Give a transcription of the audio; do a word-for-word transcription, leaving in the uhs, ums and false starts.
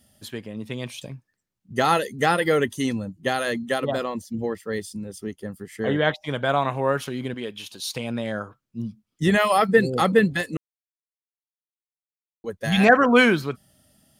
this weekend? Anything interesting? Got it. Got to go to Keeneland. Got to got to yeah. bet on some horse racing this weekend for sure. Are you actually going to bet on a horse, or are you going to be a, just a stand there? You know, I've been I've been betting with that. You never lose with